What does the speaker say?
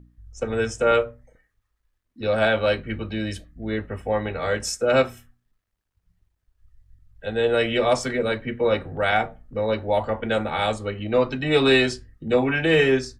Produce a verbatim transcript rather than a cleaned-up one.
some of this stuff. You'll have like people do these weird performing arts stuff. And then like you also get like people like rap. They'll like walk up and down the aisles like, you know what the deal is, you know what it is.